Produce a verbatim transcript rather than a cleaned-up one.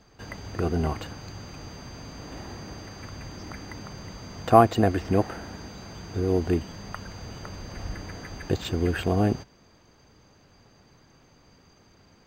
build a knot. Tighten everything up with all the bits of loose line.